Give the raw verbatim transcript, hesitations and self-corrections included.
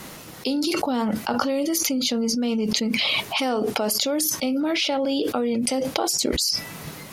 In Yirguan, a clear distinction is made between health postures and martially oriented postures.